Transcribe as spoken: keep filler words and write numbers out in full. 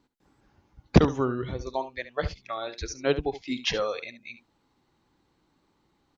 Karoo has long been recognized as a notable feature in English.